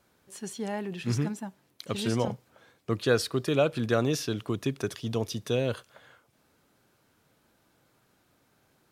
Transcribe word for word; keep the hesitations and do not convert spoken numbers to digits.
sociales ou des choses mmh. comme ça. C'est Absolument. Juste... Donc il y a ce côté-là, puis le dernier, c'est le côté peut-être identitaire.